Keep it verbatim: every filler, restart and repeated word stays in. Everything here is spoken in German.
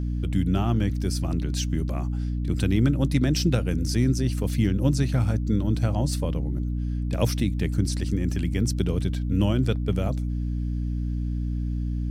Dynamik des Wandels spürbar. Die Unternehmen und die Menschen darin sehen sich vor vielen Unsicherheiten und Herausforderungen. Der Aufstieg der künstlichen Intelligenz bedeutet neuen Wettbewerb,